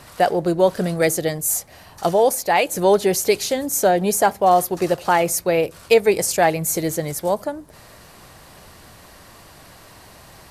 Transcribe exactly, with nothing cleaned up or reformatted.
that will be welcoming residents of all states, of all jurisdictions. So New South Wales will be the place where every Australian citizen is welcome.